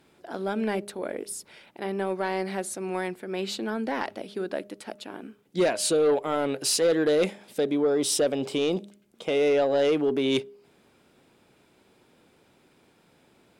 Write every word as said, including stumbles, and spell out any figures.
alumni tours, and I know Ryan has some more information on that that he would like to touch on. Yeah, so on Saturday, February seventeenth, K A L A will be